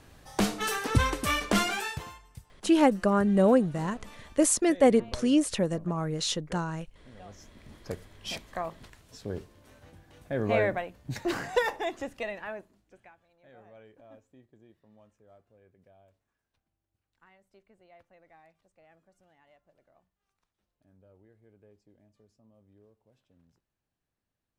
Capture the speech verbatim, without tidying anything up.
She had gone knowing that. This meant that it pleased her that Marius should die. Yeah, let's take, okay, go. Sweet. Hey everybody. Hey everybody. Just kidding. I was just copying you. Hey everybody. Uh, Steve Kazee from Once Here. I play the guy. I am Steve Kazee. I play the guy. Just kidding. I'm Kristen Milioti. I play the girl. And uh, we are here today to answer some of your questions.